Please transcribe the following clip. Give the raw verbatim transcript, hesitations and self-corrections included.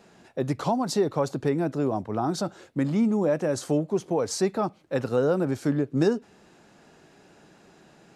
at det kommer til at koste penge at drive ambulancer, men lige nu er deres fokus på at sikre, at redderne vil følge med